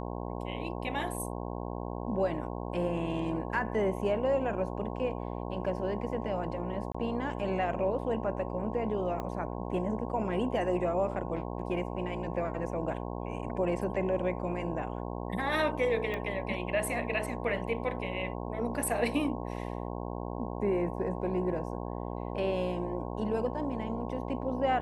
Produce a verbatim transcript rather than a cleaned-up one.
Ok, ¿qué más? Bueno, eh, ah, te decía lo del arroz porque en caso de que se te vaya una espina, el arroz o el patacón te ayuda, o sea, tienes que comer y te ayuda a bajar cualquier espina y no te vayas a ahogar. Eh, por eso te lo recomendaba. Ah, ok, ok, ok, ok. Gracias, gracias por el tip porque uno nunca sabe. Sí, es, es peligroso. Eh, y luego también hay muchos tipos de